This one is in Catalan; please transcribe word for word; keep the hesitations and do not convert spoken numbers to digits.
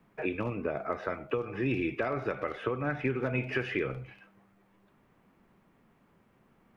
inunda els entorns digitals de persones i organitzacions.